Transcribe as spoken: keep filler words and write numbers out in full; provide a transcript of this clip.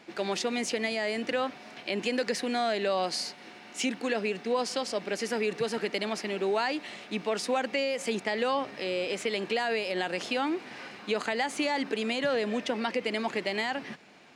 Como yo mencioné ahí adentro, entiendo que es uno de los círculos virtuosos o procesos virtuosos que tenemos en Uruguay y por suerte se instaló, eh, es el enclave en la región y ojalá sea el primero de muchos más que tenemos que tener.